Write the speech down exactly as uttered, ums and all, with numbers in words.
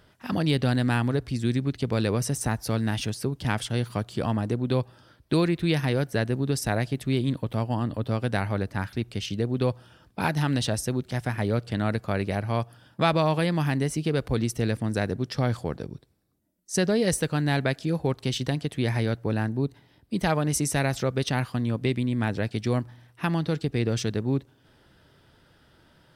همان یه دانه مأمور پیزوری بود که با لباس صد سال نشسته و کفش‌های خاکی آمده بود و دوری توی حیاط زده بود و سرک توی این اتاق و آن اتاق در حال تخریب کشیده بود و بعد هم نشسته بود کف حیاط کنار کارگرها و با آقای مهندسی که به پلیس تلفن زده بود چای خورده بود. صدای استکان نلبکی و هورد کشیدن که توی حیاط بلند بود می توانستی سرت را بچرخانی و ببینی مدرک جرم همانطور که پیدا شده بود